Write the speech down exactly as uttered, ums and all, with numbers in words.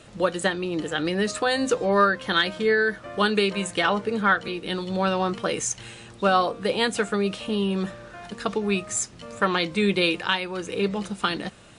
What does that mean? Does that mean there's twins, or can I hear one baby's galloping heartbeat in more than one place? Well, the answer for me came a couple weeks from my due date. I was able to find a